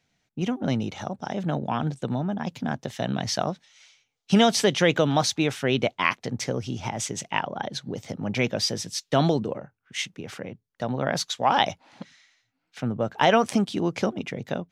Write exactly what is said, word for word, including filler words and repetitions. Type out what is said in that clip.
You don't really need help. I have no wand at the moment. I cannot defend myself. He notes that Draco must be afraid to act until he has his allies with him. When Draco says it's Dumbledore who should be afraid, Dumbledore asks why from the book. I don't think you will kill me, Draco,